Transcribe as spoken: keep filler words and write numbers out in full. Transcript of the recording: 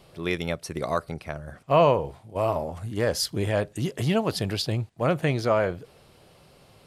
leading up to the Ark encounter. Oh, well, yes, we had... You know what's interesting? One of the things I've